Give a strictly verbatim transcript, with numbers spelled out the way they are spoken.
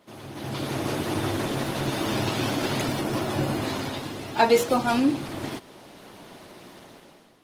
अब इसको हम